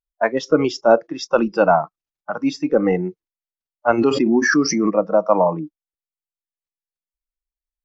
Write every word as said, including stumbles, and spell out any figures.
Aquesta amistat cristal·litzarà, artísticament, en dos dibuixos i un retrat a l'oli.